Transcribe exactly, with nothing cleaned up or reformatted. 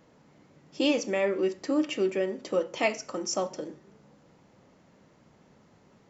He is married with two children to a tax consultant